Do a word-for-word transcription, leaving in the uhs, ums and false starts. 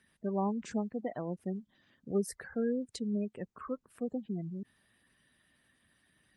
The long trunk of the elephant was curved to make a crook for the handle.